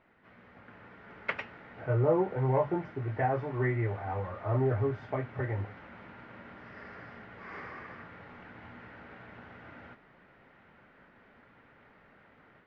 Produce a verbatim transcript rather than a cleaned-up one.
Hello and welcome to the Bedazzled Radio Hour. I'm your host, Spike Priggin.